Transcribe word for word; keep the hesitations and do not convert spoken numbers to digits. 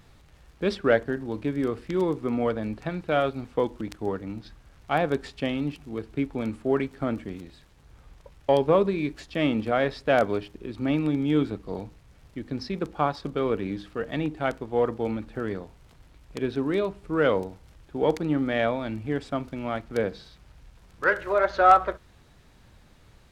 This record will give you a few of the more than ten thousand folk recordings I have exchanged with people in forty countries. Although the exchange I established is mainly musical, you can see the possibilities for any type of audible material. It is a real thrill to open your mail and hear something like this. Bridgewater, South